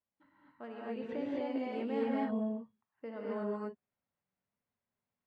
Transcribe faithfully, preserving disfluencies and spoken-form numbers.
और ये मेरी फ्रेंड है, ये मैं हूँ। फिर हम दोनों